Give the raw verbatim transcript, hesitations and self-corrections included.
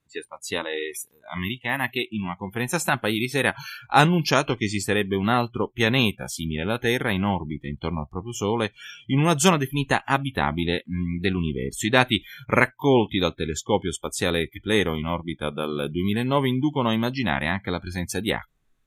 spaziale americana, che in una conferenza stampa ieri sera ha annunciato che esisterebbe un altro pianeta simile alla Terra in orbita intorno al proprio Sole in una zona definita abitabile mh, dell'universo. I dati raccolti dal telescopio spaziale Keplero in orbita dal duemilanove inducono a immaginare anche la presenza di acqua